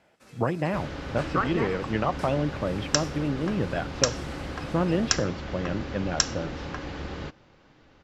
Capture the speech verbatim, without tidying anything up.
right now. That's the right beauty of it. You're not filing claims. You're not doing any of that. So it's not an insurance plan in that sense.